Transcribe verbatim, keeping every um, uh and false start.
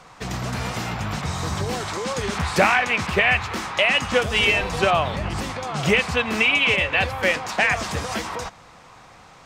Diving catch, edge of the end zone. Gets a knee in. That's fantastic.